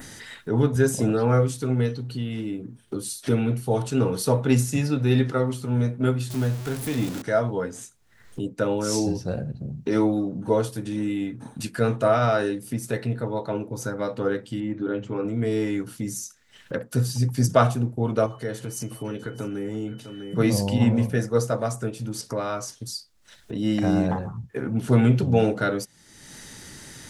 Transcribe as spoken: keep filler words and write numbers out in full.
Eu vou dizer assim, não é o instrumento que eu tenho muito forte, não. Eu só preciso dele para o instrumento, meu instrumento preferido, que é a voz. Então eu Sério. eu gosto de, de cantar, eu fiz técnica vocal no conservatório aqui durante um ano e meio, fiz, é, fiz fiz parte do coro da orquestra sinfônica também. Foi isso que me Oh, fez gostar bastante dos clássicos. E cara. eh, foi muito bom, cara.